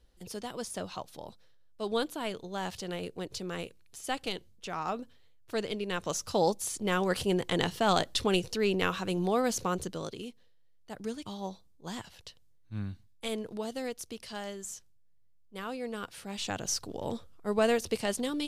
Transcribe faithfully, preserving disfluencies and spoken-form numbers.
And so that was so helpful. But once I left and I went to my second job for the Indianapolis Colts, now working in the N F L at twenty-three, now having more responsibility, that really all left. Mm. And whether it's because now you're not fresh out of school, or whether it's because now maybe